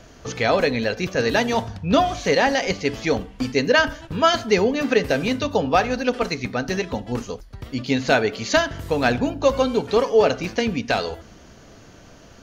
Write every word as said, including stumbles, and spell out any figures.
Que ahora en el Artista del Año no será la excepción y tendrá más de un enfrentamiento con varios de los participantes del concurso y quién sabe, quizá con algún co-conductor o artista invitado.